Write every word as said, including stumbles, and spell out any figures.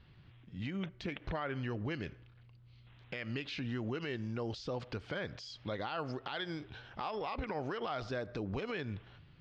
You take pride in your women and make sure your women know self-defense. Like I, I didn't, I, a lot of people don't realize that the women